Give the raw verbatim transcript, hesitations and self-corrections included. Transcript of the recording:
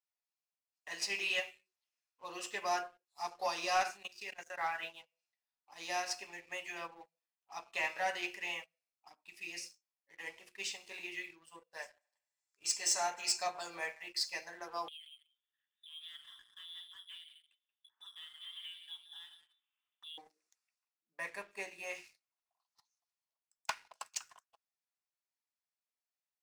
LCD है, और उसके बाद आपको आई आर्स नीचे नज़र आ रही हैं। आई आर्स के मिड में जो है वो आप कैमरा देख रहे हैं, आपकी फेस आइडेंटिफिकेशन के लिए जो यूज़ होता है। इसके साथ ही इसका बायोमेट्रिक स्कैनर लगा हुआ बैकअप के लिए